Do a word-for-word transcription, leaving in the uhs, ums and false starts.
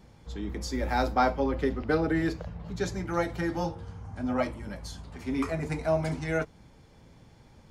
So you can see it has bipolar capabilities. You just need the right cable and the right units. If you need anything Elman here,